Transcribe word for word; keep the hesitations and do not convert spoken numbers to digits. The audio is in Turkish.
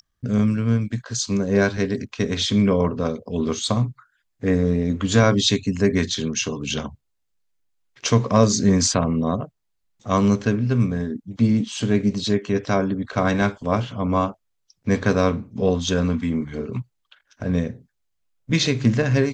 Ömrümün bir kısmını eğer hele ki eşimle orada olursam eee, güzel bir şekilde geçirmiş olacağım. Çok az insanla anlatabildim mi? Bir süre gidecek yeterli bir kaynak var ama ne kadar olacağını bilmiyorum. Hani bir şekilde her